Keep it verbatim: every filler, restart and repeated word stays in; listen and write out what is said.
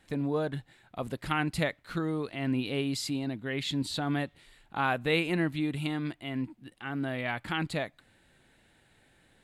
Nathan Wood of the Contact Crew and the A E C Integration Summit. Uh, they interviewed him and on the uh, Contact